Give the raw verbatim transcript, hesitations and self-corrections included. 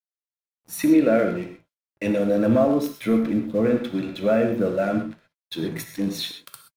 Similarly, an anomalous drop in current will drive the lamp to extinction.